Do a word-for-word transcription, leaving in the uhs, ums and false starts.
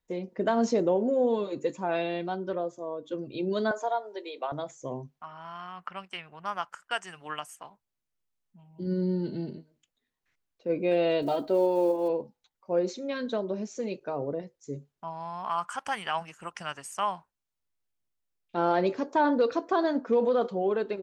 네, 그 당시에 너무 이제 잘 만들어서 좀 입문한 사람들이 많았어. 아, 그런 게임이구나. 나 그까지는 몰랐어. 음, 음, 음. 음. 되게 나도 거의 십 년 정도 했으니까 오래 했지. 어, 아, 카탄이 나온 게 그렇게나 됐어? 아, 아니, 카타한도, 카타는 그거보다 더 오래된